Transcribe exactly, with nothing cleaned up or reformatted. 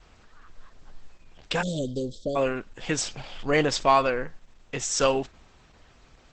God, the father, his Reina's father is so